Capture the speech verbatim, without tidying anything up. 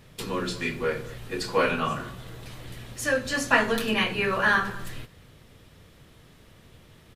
Motor Speedway. It's quite an honor. So just by looking at you, um,